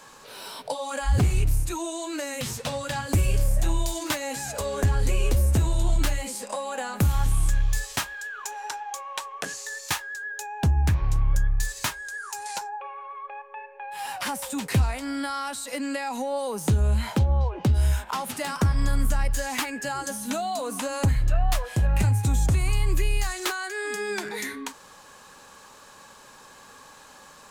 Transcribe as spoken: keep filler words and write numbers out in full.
Oder liebst du mich, oder liebst du mich, oder liebst du mich, oder was? Hast du keinen Arsch in der Hose? Auf der anderen Seite hängt alles lose. Kannst du stehen wie ein Mann?